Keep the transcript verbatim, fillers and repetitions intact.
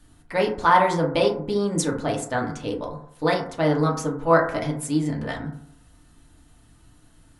Great platters of baked beans were placed on the table, flanked by the lumps of pork that had seasoned them.